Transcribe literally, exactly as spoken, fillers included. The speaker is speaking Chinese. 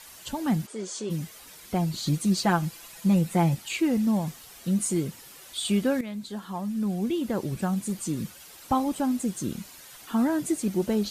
充满自信，但实际上内在怯懦，因此许多人只好努力地武装自己，包装自己，好让自己不被